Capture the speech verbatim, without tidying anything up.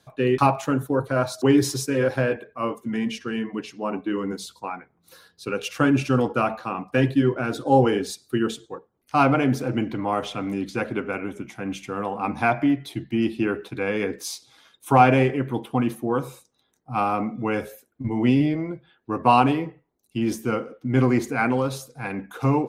update, top trend forecast, ways to stay ahead of the mainstream, which you want to do in this climate. So that's trends journal dot com. Thank you, as always, for your support. Hi, my name is Edmund Demarche. I'm the executive editor of the Trends Journal. I'm happy to be here today. It's Friday, April twenty-fourth, um, with Mouin Rabbani. He's the Middle East analyst and co